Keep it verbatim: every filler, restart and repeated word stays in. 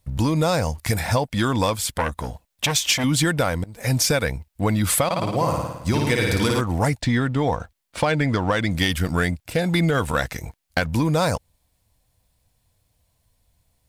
Blue Nile can help your love sparkle. Just choose your diamond and setting. When you found the one, you'll get it delivered right to your door. Finding the right engagement ring can be nerve-wracking. At Blue Nile,